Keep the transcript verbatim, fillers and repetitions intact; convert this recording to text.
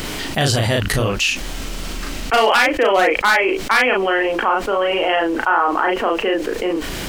as a head coach? Oh, I feel like I, I am learning constantly, and um, I tell kids in